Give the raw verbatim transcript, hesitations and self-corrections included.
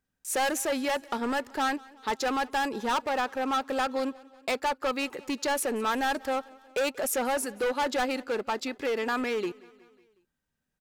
Sir Syed Ahmed Khan हाच्या मतान ह्या पराक्रमाक लागून एका कवीक तिच्या सन्मानार्थ एक सहज दोहा जाहीर करपाची प्रेरणा मेळ्ळी.